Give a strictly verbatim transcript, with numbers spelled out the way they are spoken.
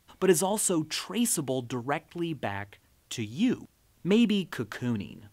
but is also traceable directly back to you. Maybe cocooning.